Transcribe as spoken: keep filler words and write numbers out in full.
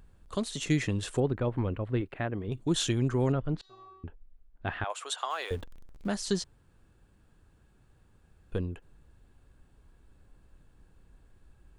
Constitutions for the government of the Academy were soon drawn up and signed. A house was hired. Masters opened.